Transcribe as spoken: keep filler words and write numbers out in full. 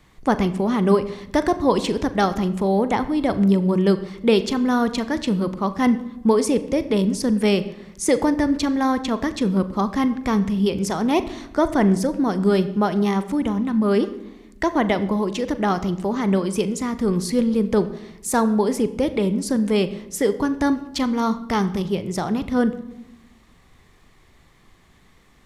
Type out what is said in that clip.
Vào thành phố Hà Nội, các cấp hội chữ thập đỏ thành phố đã huy động nhiều nguồn lực để chăm lo cho các trường hợp khó khăn mỗi dịp Tết đến xuân về. Sự quan tâm chăm lo cho các trường hợp khó khăn càng thể hiện rõ nét, góp phần giúp mọi người, mọi nhà vui đón năm mới. Các hoạt động của Hội Chữ Thập Đỏ thành phố Hà Nội diễn ra thường xuyên liên tục, song mỗi dịp Tết đến xuân về, sự quan tâm chăm lo càng thể hiện rõ nét hơn.